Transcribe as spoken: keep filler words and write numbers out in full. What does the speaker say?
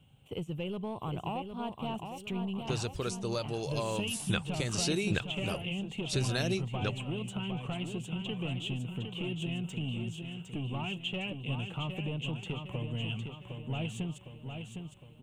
is available on is all available podcast on all streaming apps. Does it put us at the level of no. Kansas City? No. no. Cincinnati? Nope. Real-time crisis intervention for kids and teens through live chat and a confidential tip program. Licensed, licensed.